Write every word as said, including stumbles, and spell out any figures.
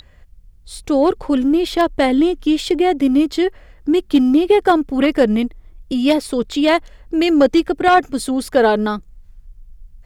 Store खु'ल्लने शा पैह्लें किश गै दिनें च में किन्ने गै कम्म पूरे करने न, इ'यै सोचियै में मती घबराट मसूस करा 'रना आं।